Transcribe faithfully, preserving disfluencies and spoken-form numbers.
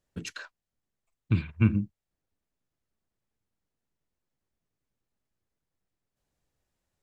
terapêutica.